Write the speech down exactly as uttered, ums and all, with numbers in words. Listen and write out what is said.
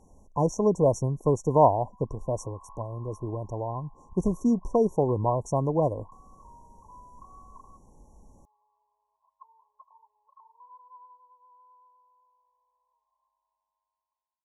"I shall address him first of all," the professor explained as we went along, with a few playful remarks on the weather.